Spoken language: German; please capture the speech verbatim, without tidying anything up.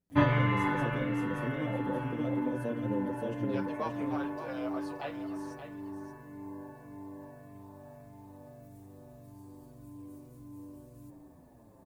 Ja, die machen halt, äh, also eigentlich ist es eigentlich.